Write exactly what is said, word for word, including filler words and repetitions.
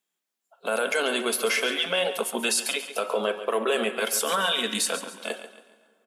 La ragione di questo scioglimento fu descritta come problemi personali e di salute.